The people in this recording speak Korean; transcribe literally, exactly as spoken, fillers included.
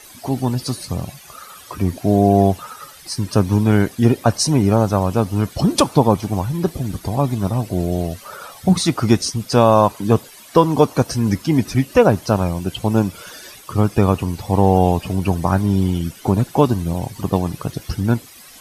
끄곤 했었어요. 그리고 진짜 눈을 일, 아침에 일어나자마자 눈을 번쩍 떠가지고 막 핸드폰부터 확인을 하고, 혹시 그게 진짜였던 것 같은 느낌이 들 때가 있잖아요. 근데 저는 그럴 때가 좀 덜어 종종 많이 있곤 했거든요. 그러다 보니까 이제 불면